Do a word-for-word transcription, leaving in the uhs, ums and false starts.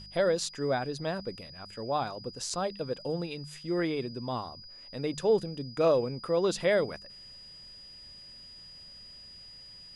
Harris drew out his map again after a while, but the sight of it only infuriated the mob, and they told him to go and curl his hair with it.